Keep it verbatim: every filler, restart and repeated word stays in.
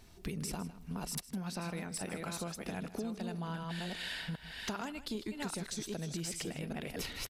Pinsa, oma sarjansa, joka suosittelen kuuntelemaan. Tai ainakin ykkösjaksosta ne disclaimerit.